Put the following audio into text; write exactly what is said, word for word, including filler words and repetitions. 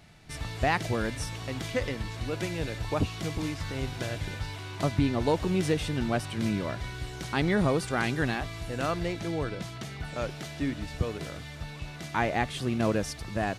backwards, and kittens living in a questionably stained mattress. Of being a local musician in Western New York. I'm your host, Ryan Gurnett. And I'm Nate Nuwarta. Uh, dude, you spelled it wrong. I actually noticed that